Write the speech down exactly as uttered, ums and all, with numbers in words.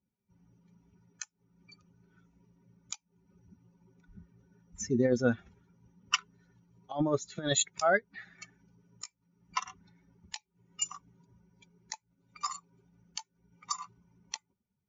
See, there's a almost finished part.